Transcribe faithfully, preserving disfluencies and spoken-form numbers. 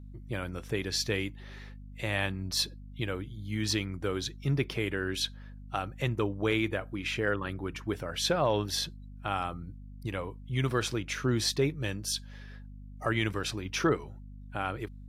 you know, in the theta state, and, you know, using those indicators um, and the way that we share language with ourselves, um, you know, universally true statements are universally true. Uh, if